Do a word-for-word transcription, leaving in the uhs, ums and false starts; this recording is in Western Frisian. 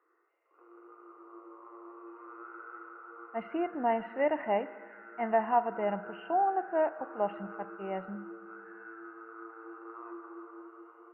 Wy sieten mei in swierrichheid en wy hawwe dêr in persoanlike oplossing foar keazen.